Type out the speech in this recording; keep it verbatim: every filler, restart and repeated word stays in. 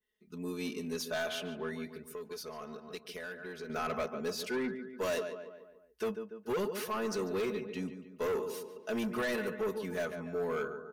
the movie in this fashion where you can focus on the characters and not about the mystery, but the book finds a way to do both. I mean, granted, a book you have more